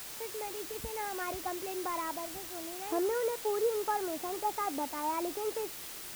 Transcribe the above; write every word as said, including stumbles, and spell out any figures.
इस तरीके से ना हमारी कंप्लेंट बराबर से सुनी नहीं। हमने उन्हें पूरी इन्फॉर्मेशन के साथ बताया, लेकिन फिर